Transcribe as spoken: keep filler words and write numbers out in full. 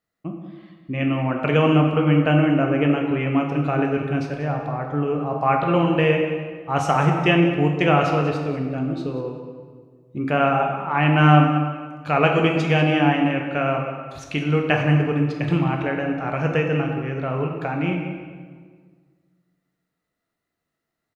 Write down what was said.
నేను ఒంటరిగా ఉన్నప్పుడు వింటాను అండ్ అలాగే నాకు ఏమాత్రం ఖాళీ దొరికినా సరే ఆ పాటలు ఆ పాటల్లో ఉండే ఆ సాహిత్యాన్ని పూర్తిగా ఆస్వాదిస్తూ వింటాను. సో, ఇంకా ఆయన కళ గురించి గానీ, ఆయన యొక్క స్కిల్లు, టాలెంట్ గురించి కానీ మాట్లాడేంత అర్హత అయితే నాకు లేదు రాహుల్. కానీ